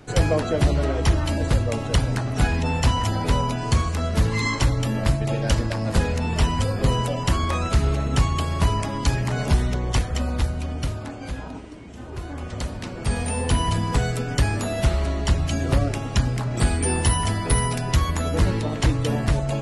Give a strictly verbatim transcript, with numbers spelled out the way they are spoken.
Voucher ko na guys. Voucher ko. Bili natin ang ano.